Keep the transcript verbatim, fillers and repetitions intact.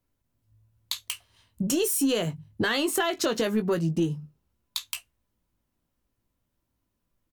Dis year na inside church everybody dey.